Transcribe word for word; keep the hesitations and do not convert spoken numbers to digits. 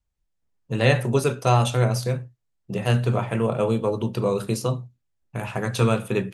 اللي هي في الجزء بتاع شرق آسيا. دي حاجة بتبقى حلوة قوي برضه، بتبقى رخيصة. حاجات شبه الفلبين